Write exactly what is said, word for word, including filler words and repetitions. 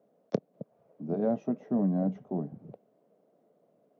Да я шучу, не очкуй.